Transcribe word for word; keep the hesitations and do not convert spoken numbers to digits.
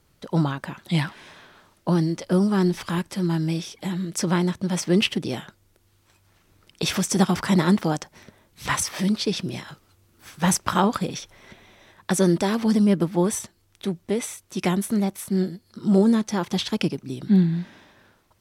Omaka. Ja. Und irgendwann fragte man mich ähm, zu Weihnachten, was wünschst du dir? Ich wusste darauf keine Antwort. Was wünsche ich mir? Was brauche ich? Also und da wurde mir bewusst, du bist die ganzen letzten Monate auf der Strecke geblieben. Mhm.